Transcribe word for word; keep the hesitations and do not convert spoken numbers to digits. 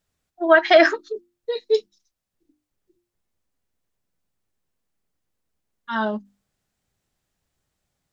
Thua theo. Ờ.